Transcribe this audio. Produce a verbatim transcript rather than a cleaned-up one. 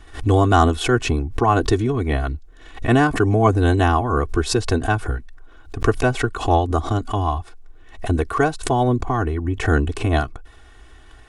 No amount of searching brought it to view again, and after more than an hour of persistent effort, the professor called the hunt off, and the crestfallen party returned to camp.